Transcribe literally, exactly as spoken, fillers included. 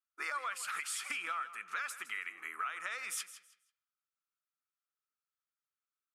The O S I C aren't investigating me, right, Hayes?